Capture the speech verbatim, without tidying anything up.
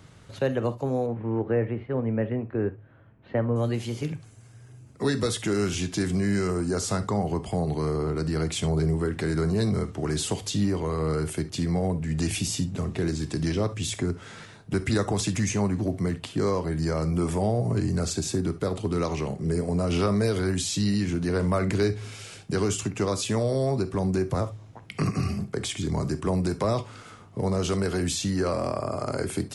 D'abord, comment vous réagissez? On imagine que c'est un moment difficile. Oui, parce que j'étais venu euh, il y a cinq ans reprendre euh, la direction des Nouvelles-Calédoniennes pour les sortir euh, effectivement du déficit dans lequel elles étaient déjà, puisque depuis la constitution du groupe Melchior il y a neuf ans, il n'a cessé de perdre de l'argent. Mais on n'a jamais réussi, je dirais, malgré des restructurations, des plans de départ, excusez-moi, des plans de départ, on n'a jamais réussi à effectivement